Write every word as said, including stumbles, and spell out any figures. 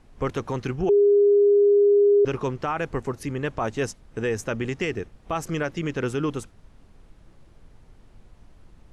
për të kontribuar ndërkombëtare për forcimin e paqes dhe stabilitetit. Pas miratimit të rezolutës